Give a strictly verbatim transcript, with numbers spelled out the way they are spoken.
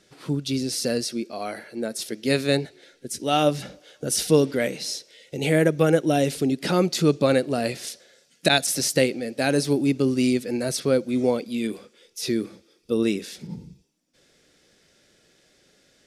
who Jesus says we are, and that's forgiven, that's love, that's full grace. And here at Abundant Life, when you come to Abundant Life, that's the statement. That is what we believe, and that's what we want you to believe.